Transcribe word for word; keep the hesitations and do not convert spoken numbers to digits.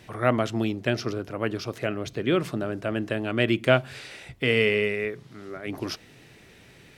programas moi intensos de traballo social no exterior, fundamentalmente en América, eh, incluso